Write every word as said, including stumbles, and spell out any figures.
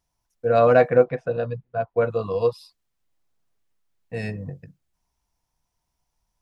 pero ahora creo que solamente me acuerdo dos. Eh,